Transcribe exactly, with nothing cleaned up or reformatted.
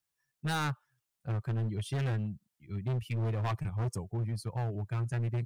那呃，可能有些人有一定品味的话，可能会走过去说：“哦，我刚刚在那边